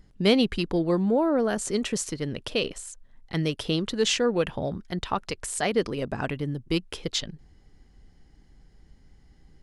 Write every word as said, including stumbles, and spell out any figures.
Many people were more or less interested in the case, and they came to the Sherwood home and talked excitedly about it in the big kitchen.